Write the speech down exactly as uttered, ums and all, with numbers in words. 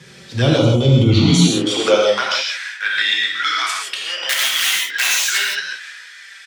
Final avant même de jouer son, son dernier match. Les Bleus affronteront aujourd'hui la Suède.